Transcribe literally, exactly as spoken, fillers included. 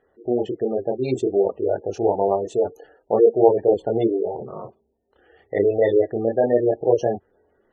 kuusikymmentäviisivuotiaita suomalaisia on jo puolitoista miljoonaa, eli neljäkymmentäneljä prosenttia